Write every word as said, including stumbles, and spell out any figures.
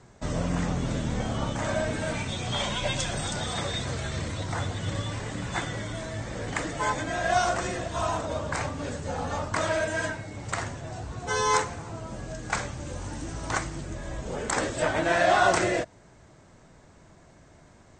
احنا يا